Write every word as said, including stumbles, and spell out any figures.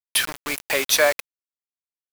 two-week paycheck